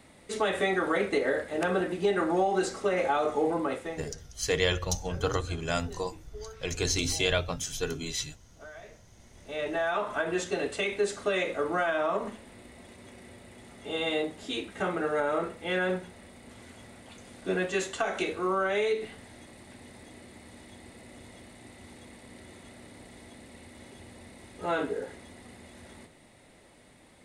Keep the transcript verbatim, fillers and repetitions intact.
My finger right there, and I'm going to begin to roll this clay out over my finger. Sería el conjunto rojiblanco el que se hiciera con su servicio. All right. And now I'm just going to take this clay around and keep coming around, and I'm going to just tuck it right under.